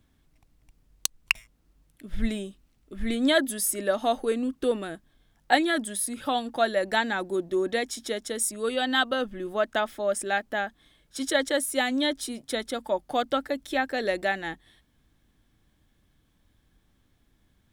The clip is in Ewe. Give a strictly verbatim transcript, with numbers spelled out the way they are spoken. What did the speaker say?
Ʋli, ʋli nye du si le Xɔxɔe nutome. Enye du si xɔ ŋkɔ le Ghana godoo ɖe tsitsetse si woyɔna be ʋli Waterfalls la ta. Tsitsetse sia nye tsitsetse kɔkɔtɔ kekeake le Ghana.